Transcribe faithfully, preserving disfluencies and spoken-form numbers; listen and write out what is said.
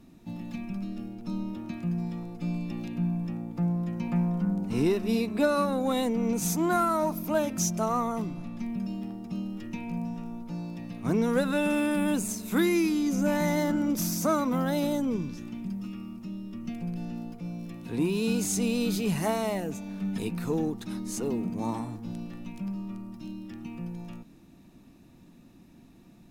If you go in the snowflake storm, when the rivers freeze and summer ends, please see she has a coat so warm.